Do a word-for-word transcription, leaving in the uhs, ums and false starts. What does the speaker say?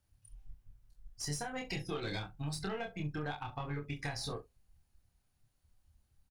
Se sabe que Zúñiga mostró la pintura a Pablo Picasso